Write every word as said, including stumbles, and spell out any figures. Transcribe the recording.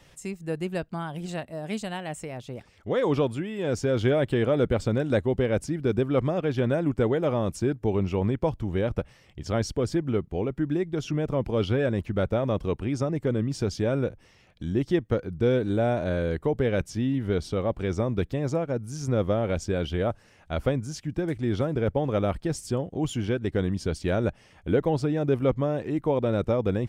de développement régional à C A G A. Oui, aujourd'hui, C A G A accueillera le personnel de la coopérative de développement régional Outaouais-Laurentides pour une journée porte ouverte. Il sera ainsi possible pour le public de soumettre un projet à l'incubateur d'entreprise en économie sociale. L'équipe de la euh, coopérative sera présente de quinze heures à dix-neuf heures à C A G A afin de discuter avec les gens et de répondre à leurs questions au sujet de l'économie sociale. Le conseiller en développement et coordonnateur de